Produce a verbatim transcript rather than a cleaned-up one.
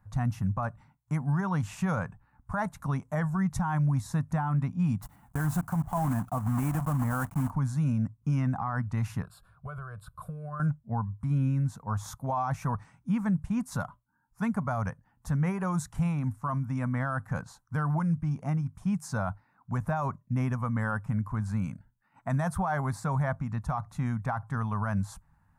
attention, but it really should. Practically every time we sit down to eat, there's a component of Native American cuisine in our dishes, whether it's corn or beans or squash or even pizza. Think about it. Tomatoes came from the Americas. There wouldn't be any pizza without Native American cuisine. And that's why I was so happy to talk to Doctor Lorenz.